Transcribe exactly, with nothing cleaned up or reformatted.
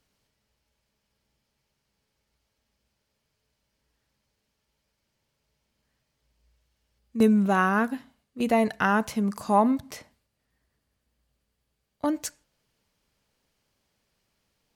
Nimm wahr, wie dein Atem kommt und